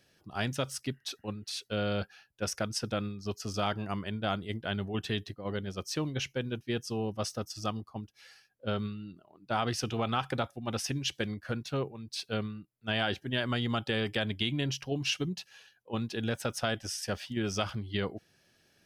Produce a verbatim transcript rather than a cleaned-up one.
Einsatz gibt und äh, das Ganze dann sozusagen am Ende an irgendeine wohltätige Organisation gespendet wird, so was da zusammenkommt. Ähm, und da habe ich so drüber nachgedacht, wo man das hinspenden könnte. Und ähm, naja, ich bin ja immer jemand, der gerne gegen den Strom schwimmt. Und in letzter Zeit ist es ja viele Sachen hier